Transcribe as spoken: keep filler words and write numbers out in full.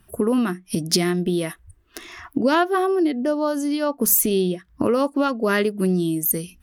kuluma ejjambiya. Gwavaamu n'eddoboozi ly'okusiiya olw'okuba gwali gunyiize.